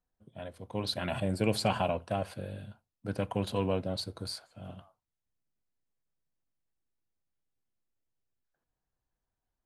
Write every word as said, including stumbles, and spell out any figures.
يعني في كورس، يعني هينزلوا في صحراء وبتاع. في بيتر كول سول برضه نفس القصة. ف